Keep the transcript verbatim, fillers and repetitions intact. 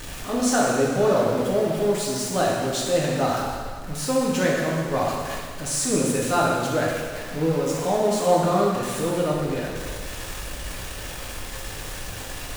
On the seventh, they boiled the old horse's leg which they had got, and so drank of the broth. As soon as they thought it was ready, and when it was almost all gone, they filled it up again.